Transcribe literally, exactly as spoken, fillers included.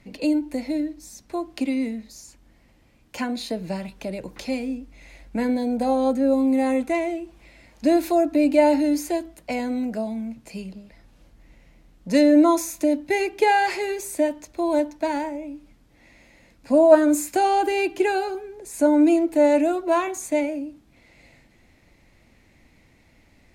Bygg inte hus på grus. Kanske verkar det okej, men en dag du ångrar dig. Du får bygga huset en gång till. Du måste bygga huset på ett berg, på en stadig grund som inte rubbar sig.